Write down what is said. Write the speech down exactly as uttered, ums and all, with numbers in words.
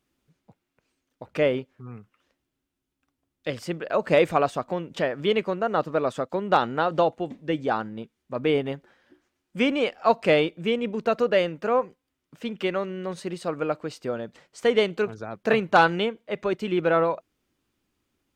Ok? Mm. È sem- ok, fa la sua con- cioè viene condannato per la sua condanna dopo degli anni, va bene? Vieni, ok, vieni buttato dentro finché non, non si risolve la questione. Stai dentro esatto. trenta anni e poi ti liberano